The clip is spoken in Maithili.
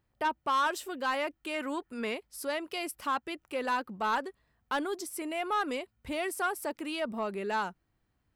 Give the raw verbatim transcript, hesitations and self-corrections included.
टा पार्श्व गायक के रूपमे स्वयंकेँ स्थापित कयलाक बाद अनुज सिनेमामे फेरसँ सक्रिय भऽ गेलाह।